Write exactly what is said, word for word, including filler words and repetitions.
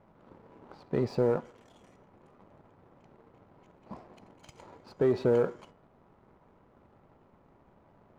spacer, spacer,